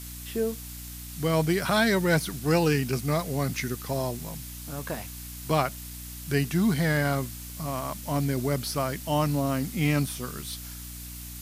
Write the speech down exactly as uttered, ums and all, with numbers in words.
shoe? Well, the I R S really does not want you to call them. Okay. But they do have uh, on their website online answers